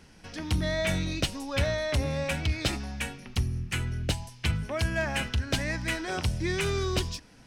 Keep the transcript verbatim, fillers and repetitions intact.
to make the way for love to live in a future.